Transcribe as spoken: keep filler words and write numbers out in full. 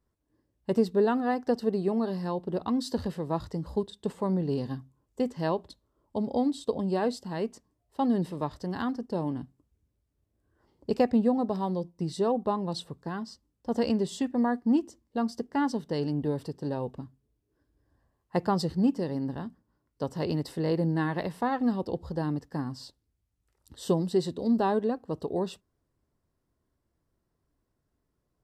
Het is belangrijk dat we de jongeren helpen de angstige verwachting goed te formuleren. Dit helpt om ons de onjuistheid van hun verwachtingen aan te tonen. Ik heb een jongen behandeld die zo bang was voor kaas dat hij in de supermarkt niet langs de kaasafdeling durfde te lopen. Hij kan zich niet herinneren dat hij in het verleden nare ervaringen had opgedaan met kaas. Soms is het onduidelijk wat de oorsprong